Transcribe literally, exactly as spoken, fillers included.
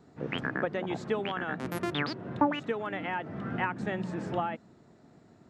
but then you still want to still want to add accents and slide.